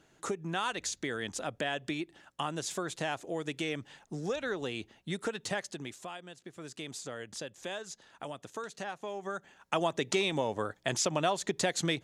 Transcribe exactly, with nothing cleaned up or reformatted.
could not experience a bad beat on this first half or the game. Literally, you could have texted me five minutes before this game started and said, Fez, I want the first half over. I want the game over. And someone else could text me,